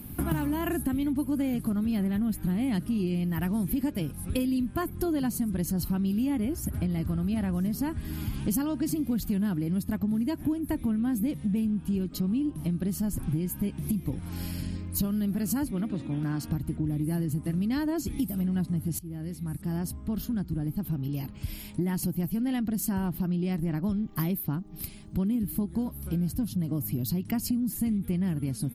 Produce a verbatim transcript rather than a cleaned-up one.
Para hablar también un poco de economía, de la nuestra, ¿eh? Aquí en Aragón. Fíjate, el impacto de las empresas familiares en la economía aragonesa es algo que es incuestionable. Nuestra comunidad cuenta con más de veintiocho mil empresas de este tipo. Son empresas, bueno, pues con unas particularidades determinadas y también unas necesidades marcadas por su naturaleza familiar. La Asociación de la Empresa Familiar de Aragón, AEFA, pone el foco en estos negocios. Hay casi un centenar de asociaciones